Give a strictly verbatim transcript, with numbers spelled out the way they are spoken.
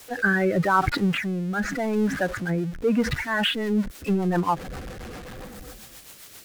I adopt and train Mustangs. That's my biggest passion, and I'm off.